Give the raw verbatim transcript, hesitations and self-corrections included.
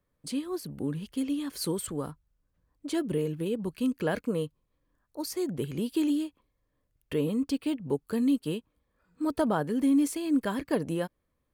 مجھے اس بوڑھے کے لیے افسوس ہوا جب ریلوے بکنگ کلرک نے اسے دہلی کے لیے ٹرین ٹکٹ بک کرنے کے متبادل دینے سے انکار کر دیا۔